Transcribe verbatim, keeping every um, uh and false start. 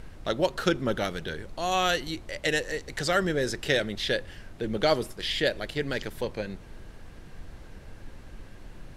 Like, what could MacGyver do? Oh, you, and because I remember as a kid, I mean, shit, the MacGyver was the shit. Like, he'd make a flippin',